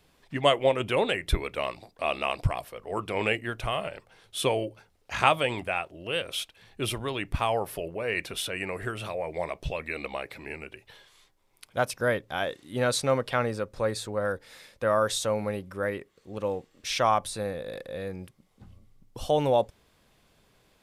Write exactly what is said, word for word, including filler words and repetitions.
You might want to donate to a, don, a nonprofit or donate your time. So having that list is a really powerful way to say, you know, here's how I want to plug into my community. That's great. I, you know, Sonoma County is a place where there are so many great little shops and, and hole-in-the-wall